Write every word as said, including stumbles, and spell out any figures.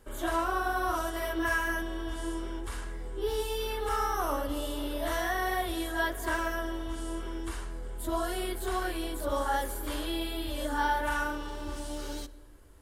ظالمن ایمانی ای وطن توی توی تو هستی حرم